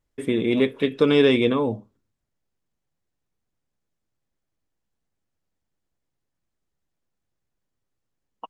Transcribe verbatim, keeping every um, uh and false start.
फिर इलेक्ट्रिक तो नहीं रहेगी ना वो।